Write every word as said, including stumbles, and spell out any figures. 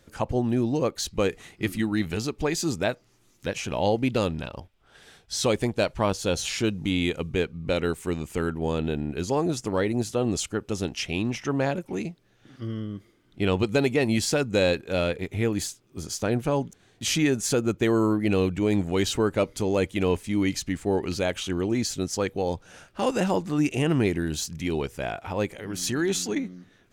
a couple new looks, but if you revisit places, that that should all be done now. So I think that process should be a bit better for the third one, and as long as the writing's done, the script doesn't change dramatically, mm. you know. But then again, you said that uh, Haley, was it Steinfeld? She had said that they were, you know, doing voice work up till like, you know, a few weeks before it was actually released, and it's like, well, how the hell do the animators deal with that? How, like, seriously?